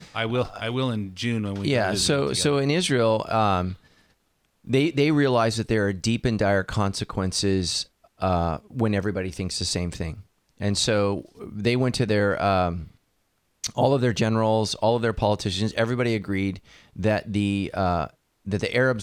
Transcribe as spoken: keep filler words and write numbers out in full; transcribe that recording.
I will. I will in June when we yeah. So together. so in Israel, um, they they realize that there are deep and dire consequences uh, when everybody thinks the same thing, and so they went to their um, all of their generals, all of their politicians. Everybody agreed that the uh, that the Arabs